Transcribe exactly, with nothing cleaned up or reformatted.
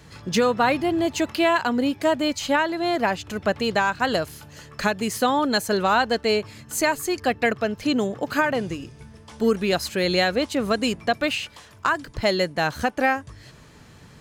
ਜੋ ਬਾਈਡਨ ਨੇ ਚੁੱਕਿਆ ਅਮਰੀਕਾ ਦੇ ਛਿਆਲੀਵੇਂ ਰਾਸ਼ਟਰਪਤੀ ਦਾ ਹਲਫ, ਖਾਦੀ ਸਹੁੰ ਨਸਲਵਾਦ ਅਤੇ ਸਿਆਸੀ ਕੱਟੜਪੰਥੀ ਨੂੰ ਉਖਾੜਨ ਦੀ। ਪੂਰਬੀ ਆਸਟ੍ਰੇਲੀਆ ਵਿੱਚ ਵਧੀ ਤਪਸ਼, ਅੱਗ ਫੈਲਣ ਦਾ ਖਤਰਾ।